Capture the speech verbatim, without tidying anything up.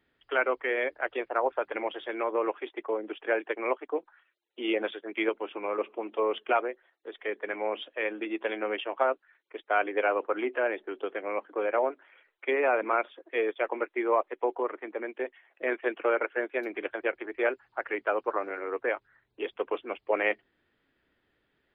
Claro que aquí en Zaragoza tenemos ese nodo logístico, industrial y tecnológico, y en ese sentido, pues uno de los puntos clave es que tenemos el Digital Innovation Hub, que está liderado por el I T A, el Instituto Tecnológico de Aragón, que además eh, se ha convertido hace poco, recientemente, en centro de referencia en inteligencia artificial acreditado por la Unión Europea. Y esto pues nos pone